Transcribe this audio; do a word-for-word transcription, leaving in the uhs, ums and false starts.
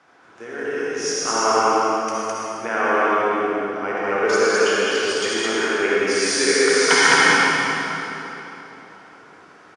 There it is. Um, now, you might notice that it says two hundred eighty-six.